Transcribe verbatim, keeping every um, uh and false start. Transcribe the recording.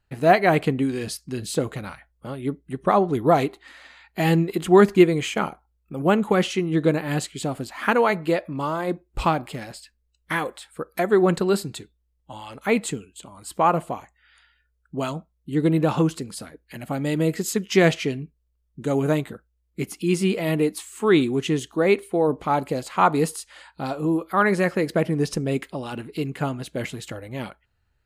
If that guy can do this, then so can I. Well, you're you're probably right, and it's worth giving a shot. The one question you're going to ask yourself is, how do I get my podcast out for everyone to listen to on iTunes, on Spotify? Well, you're going to need a hosting site. And if I may make a suggestion, go with Anchor. It's easy and it's free, which is great for podcast hobbyists uh, who aren't exactly expecting this to make a lot of income, especially starting out.